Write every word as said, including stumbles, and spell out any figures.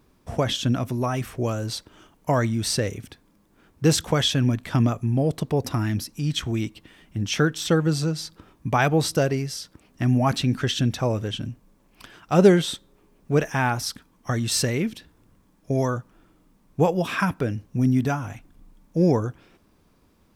question of life was, are you saved? This question would come up multiple times each week in church services, Bible studies, and watching Christian television. Others would ask, are you saved? Or what will happen when you die? Or